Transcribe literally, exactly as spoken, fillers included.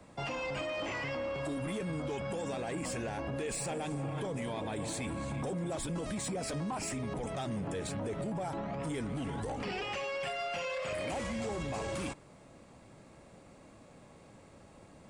Cubriendo toda la isla de San Antonio a Maicí, con las noticias más importantes de Cuba y el mundo. Radio Maicí.